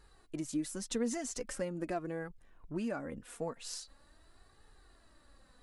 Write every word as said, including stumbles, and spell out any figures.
"It is useless to resist," exclaimed the governor. "We are in force."